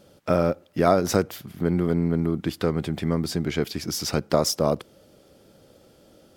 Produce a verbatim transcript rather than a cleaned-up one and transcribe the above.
Äh, ja, ist halt, wenn du, wenn, wenn du dich da mit dem Thema ein bisschen beschäftigst, ist es halt das Datum.